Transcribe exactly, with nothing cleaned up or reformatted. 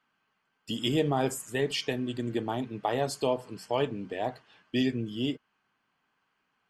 Die ehemals selbstständigen Gemeinden Beiersdorf und Freudenberg bilden je